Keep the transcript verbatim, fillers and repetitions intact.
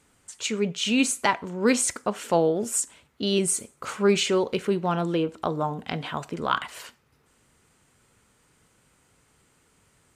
to reduce that risk of falls is crucial if we want to live a long and healthy life.